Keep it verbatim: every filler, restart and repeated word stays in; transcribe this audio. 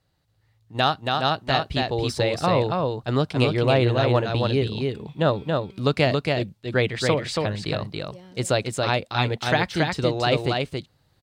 Not, not, not that, not people, that people say, say, "Oh, oh I'm looking I'm at your light and I want to be, be you." No, no. Look at look at the greater source, source kind of deal. Kind of deal. Yeah. It's like it's like I, I'm attracted, I'm attracted to the life, to the life that